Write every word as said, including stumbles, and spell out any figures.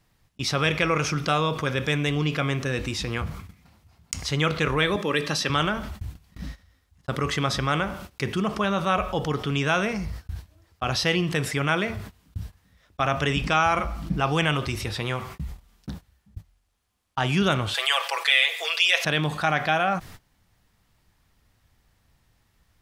y saber que los resultados pues dependen únicamente de ti, Señor. Señor, te ruego por esta semana, esta próxima semana, que tú nos puedas dar oportunidades para ser intencionales, para predicar la buena noticia, Señor. Ayúdanos, Señor, porque un día estaremos cara a cara